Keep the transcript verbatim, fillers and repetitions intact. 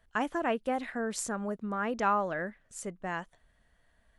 I thought I'd get her some with my dollar, said Beth.